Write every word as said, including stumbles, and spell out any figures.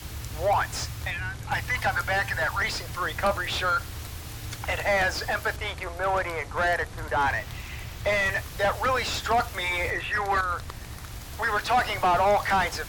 once. And I think on the back of that Racing for Recovery shirt, it has empathy, humility, and gratitude on it. And that really struck me as you were, we were talking about all kinds of